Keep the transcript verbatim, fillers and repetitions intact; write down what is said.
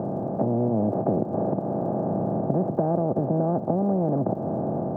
in the United States. This battle is not only an important